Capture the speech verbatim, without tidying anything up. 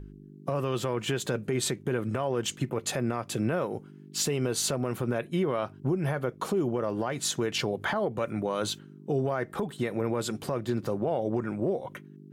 Others are just a basic bit of knowledge people tend not to know, same as someone from that era wouldn't have a clue what a light switch or a power button was, or why Pokémon when it wasn't plugged into the wall wouldn't work.